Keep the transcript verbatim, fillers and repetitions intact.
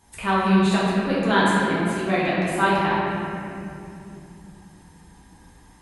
Calhoun shot a quick glance at the empty road up beside her.